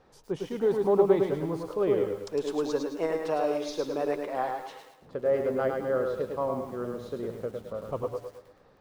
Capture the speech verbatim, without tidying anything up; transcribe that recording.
The shooter's motivation was clear. This was an anti-Semitic act. Today, the nightmare has hit home here in the city of Pittsburgh. Public.